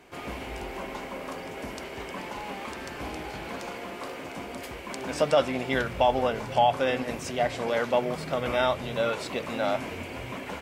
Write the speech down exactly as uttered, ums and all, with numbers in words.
And sometimes you can hear it bubbling and popping and see actual air bubbles coming out, and you know it's getting uh,